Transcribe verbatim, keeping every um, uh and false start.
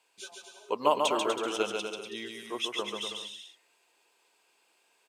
but not to represent view frustrums.